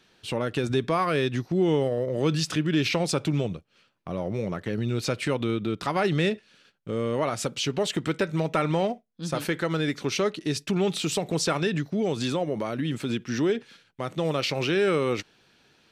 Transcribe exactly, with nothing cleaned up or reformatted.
sur la caisse départ et du coup, on, on redistribue les chances à tout le monde. Alors bon, on a quand même une ossature de, de travail, mais euh, voilà, ça, je pense que peut-être mentalement, mm-hmm. ça fait comme un électrochoc et tout le monde se sent concerné du coup en se disant bon bah lui il me faisait plus jouer, maintenant on a changé. Euh, je...